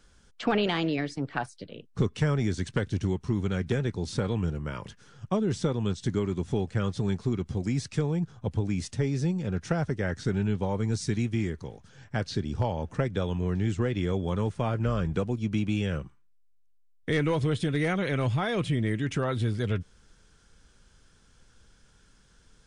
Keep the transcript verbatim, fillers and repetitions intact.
twenty-nine years in custody. Cook County is expected to approve an identical settlement amount. Other settlements to go to the full council include a police killing, a police tasing, and a traffic accident involving a city vehicle. At City Hall, Craig Dellamore, News Radio one oh five point nine W B B M. In Northwest Indiana, an Ohio teenager charged as in a